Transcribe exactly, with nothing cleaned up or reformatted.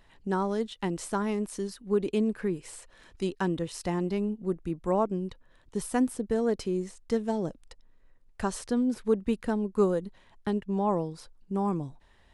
knowledge and sciences would increase, the understanding would be broadened, the sensibilities developed. Customs would become good and morals normal.